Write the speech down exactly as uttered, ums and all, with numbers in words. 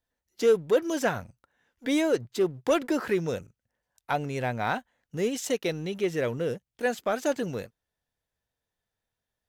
जोबोद मोजां! बेयो जोबोद गोख्रैमोन। आंनि रांआ नै सेकेन्डनि गेजेरावनो ट्रेन्सफार जादोंमोन।